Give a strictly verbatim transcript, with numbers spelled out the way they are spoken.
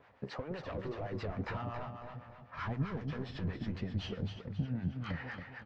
从一个角度来讲，它还没有真实的遇见神。嗯，